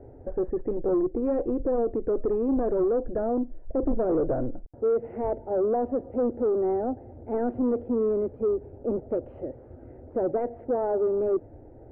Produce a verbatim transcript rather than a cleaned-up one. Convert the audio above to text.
Στην πολιτεία είπε ότι το τριήμερο lockdown επιβάλλονταν. We've had a lot of people now out in the community infectious. So that's why we need